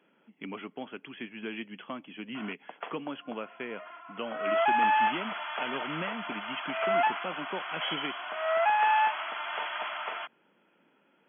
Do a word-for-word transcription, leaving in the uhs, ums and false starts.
Et moi, je pense à tous ces usagers du train qui se disent « Mais comment est-ce qu'on va faire dans les semaines qui viennent ?» alors même que les discussions ne sont pas encore achevées.